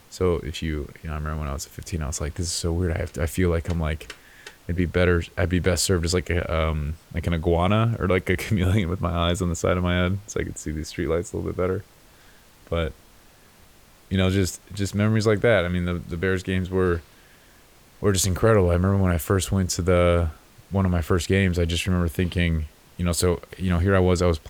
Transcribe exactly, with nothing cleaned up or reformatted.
So if you, you know, I remember when I was fifteen, I was like, this is so weird. I have to, I feel like I'm like, it'd be better, I'd be best served as like a, um, like an iguana or like a chameleon with my eyes on the side of my head, so I could see these streetlights a little bit better. But, you know, just, just memories like that. I mean, the, the Bears games were, were just incredible. I remember when I first went to the, one of my first games, I just remember thinking, you know, so, you know, here I was, I was